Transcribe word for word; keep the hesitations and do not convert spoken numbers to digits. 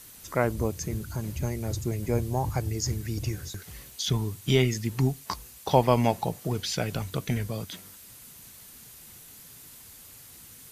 subscribe button and join us to enjoy more amazing videos. So here is the book cover mockup website I'm talking about.